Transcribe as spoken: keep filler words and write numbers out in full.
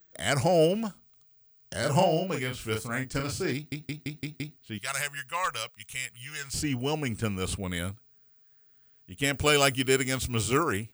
at home, at home against fifth-ranked Tennessee. So you got to have your guard up. You can't U N C Wilmington this one in. You can't play like you did against Missouri.